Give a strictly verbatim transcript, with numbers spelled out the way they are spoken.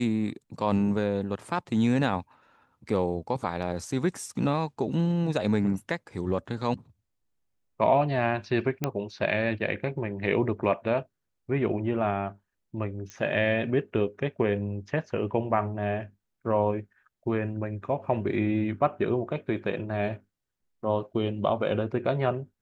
Thì còn về luật pháp thì như thế nào? Kiểu có phải là civics nó cũng dạy mình cách hiểu luật hay không? Có nha, civic nó cũng sẽ dạy cách mình hiểu được luật đó. Ví dụ như là mình sẽ biết được cái quyền xét xử công bằng nè, rồi quyền mình có không bị bắt giữ một cách tùy tiện nè, rồi quyền bảo vệ đời tư cá nhân.